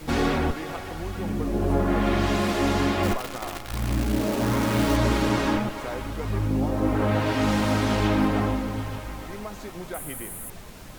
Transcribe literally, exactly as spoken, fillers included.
melihat pengunjung berkumpul di bazar. Saya juga berdoa di Masjid Mujahidin.